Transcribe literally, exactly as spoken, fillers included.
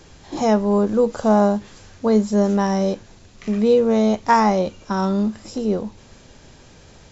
have looked with my very eye on you.